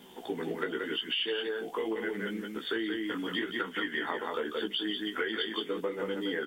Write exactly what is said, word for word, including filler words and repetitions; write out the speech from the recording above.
حكومة المكلف الشيخ مكون من من السيد المدير التنفيذي حافظ السبسي رئيس الكتلة البرلمانية